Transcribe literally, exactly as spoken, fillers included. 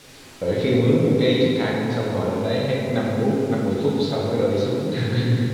Rồi khi mướn một cái chiếc thang xong rồi đấy hết năm phút năm mười phút xong mới rồi đi xuống.